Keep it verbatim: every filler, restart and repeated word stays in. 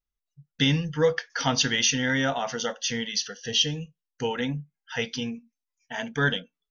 Binbrook Conservation Area offers opportunities for fishing, boating, hiking, and birding.